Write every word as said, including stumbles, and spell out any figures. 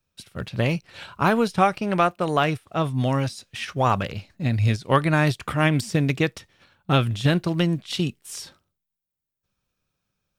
For today, I was talking about the life of Morris Schwabe and his organized crime syndicate of gentlemen cheats.